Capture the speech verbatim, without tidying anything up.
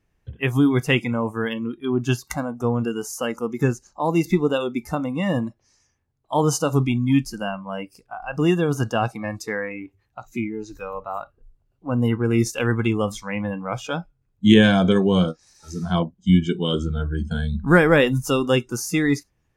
if we were taken over, and it would just kind of go into this cycle, because all these people that would be coming in, all this stuff would be new to them. Like, I believe there was a documentary a few years ago about when they released Everybody Loves Raymond in Russia. Yeah, there was, and how huge it was and everything. Right, right. And so, like, the series